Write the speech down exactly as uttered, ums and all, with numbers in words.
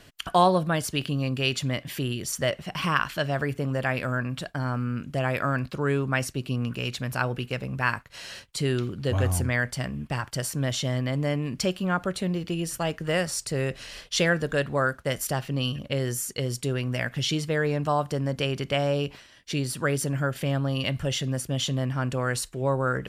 all of my speaking engagement fees, that half of everything that I earned, um, that I earned through my speaking engagements, I will be giving back to the wow. Good Samaritan Baptist Mission, and then taking opportunities like this to share the good work that Stephanie is, is doing there, because she's very involved in the day to day. She's raising her family and pushing this mission in Honduras forward